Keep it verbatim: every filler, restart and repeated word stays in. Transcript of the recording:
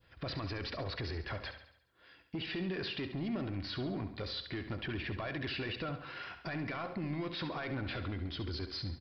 was man selbst ausgesät hat. Ich finde, es steht niemandem zu, und das gilt natürlich für beide Geschlechter, einen Garten nur zum eigenen Vergnügen zu besitzen.